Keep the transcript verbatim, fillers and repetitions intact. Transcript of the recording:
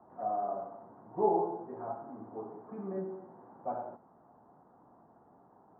uh, growth, they have to import equipment, but